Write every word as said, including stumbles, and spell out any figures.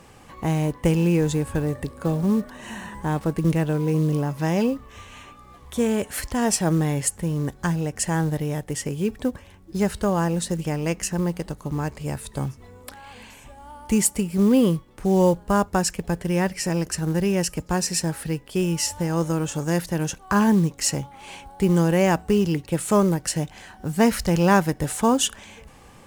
ε, τελείως διαφορετικό από την Καρολίνη Λαβέλ. Και φτάσαμε στην Αλεξάνδρεια της Αιγύπτου, γι' αυτό άλλωστε διαλέξαμε και το κομμάτι αυτό. Τη στιγμή που ο Πάπας και Πατριάρχης Αλεξανδρίας και Πάσης Αφρικής Θεόδωρος ο Δεύτερος άνοιξε την ωραία πύλη και φώναξε «Δε φτελάβετε φως»,